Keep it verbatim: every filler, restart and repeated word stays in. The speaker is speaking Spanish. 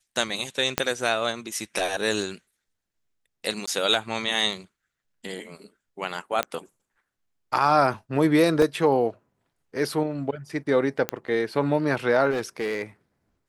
También estoy interesado en visitar el, el Museo de las Momias en, en Guanajuato. Ah, muy bien, de hecho es un buen sitio ahorita porque son momias reales que